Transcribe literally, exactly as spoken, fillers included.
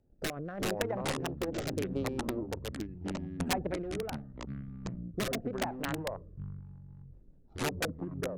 ก่อนหน้านี้ก็ยังคงทำตัวปกติดีใครจะไปรู้ล่ะแล้วก็คิดแบบนั้นหรอแล้วก็คิดแบบ